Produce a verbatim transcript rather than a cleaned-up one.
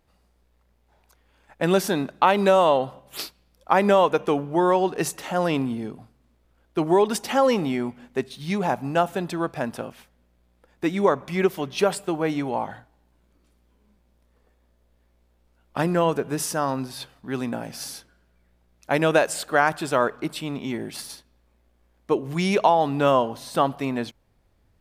And listen, I know, I know that the world is telling you, the world is telling you that you have nothing to repent of, that you are beautiful just the way you are. I know that this sounds really nice. I know that scratches our itching ears, but we all know something is